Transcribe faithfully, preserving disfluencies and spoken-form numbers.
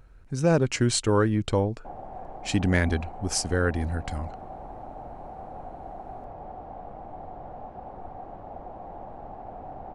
"Is that a true story you told?" she demanded with severity in her tone.